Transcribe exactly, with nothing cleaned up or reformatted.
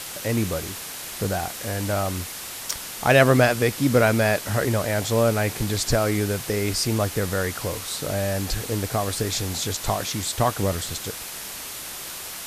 anybody for that. And um, I never met Vicky, but I met her, you know, Angela, and I can just tell you that they seem like they're very close. And in the conversations, just talk, she's talked about her sister.